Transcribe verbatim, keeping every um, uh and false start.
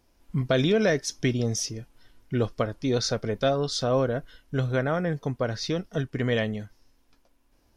Valió la experiencia, los partidos apretados ahora los ganaban en comparación al primer año.